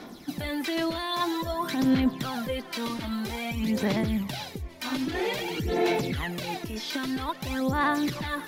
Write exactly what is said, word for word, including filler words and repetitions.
Mpenzi wangu hanipa vitu amazing, amazing. Anikisha noke wanga